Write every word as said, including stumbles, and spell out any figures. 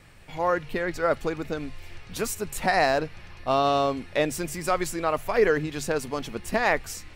hard character. I've played with him just a tad. Um, and since he's obviously not a fighter, he just has a bunch of attacks.